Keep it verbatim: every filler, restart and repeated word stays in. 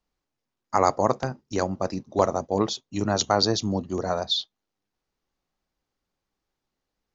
A la porta hi ha un petit guardapols i unes bases motllurades.